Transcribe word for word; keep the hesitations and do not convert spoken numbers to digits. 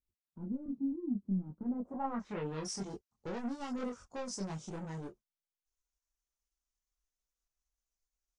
阿部広之が赤松林を有する大宮ゴルフコースが広がる。